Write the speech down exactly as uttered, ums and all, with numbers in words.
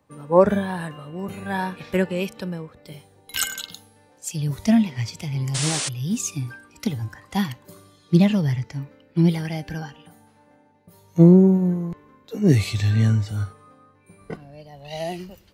Alba borra, alba burra. Espero que esto me guste. Si le gustaron las galletas de algarroba que le hice, esto le va a encantar. Mira Roberto, no ve la hora de probarlo. Mm, ¿Dónde dejé la alianza? A ver, a ver...